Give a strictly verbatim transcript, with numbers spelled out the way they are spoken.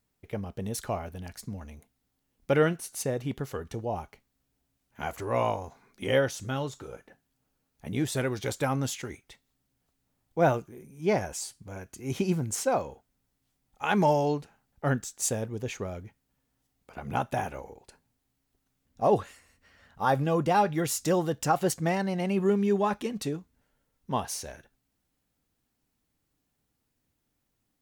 pick him up in his car the next morning. But Ernst said he preferred to walk. "After all, the air smells good. And you said it was just down the street." "Well, yes, but even so." "I'm old," Ernst said with a shrug. "But I'm not that old." "Oh, I've no doubt you're still the toughest man in any room you walk into," Moss said.